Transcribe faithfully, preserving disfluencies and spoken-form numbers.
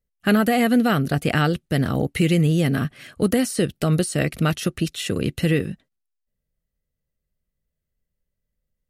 Han hade även vandrat i Alperna och Pyrenéerna och dessutom besökt Machu Picchu i Peru.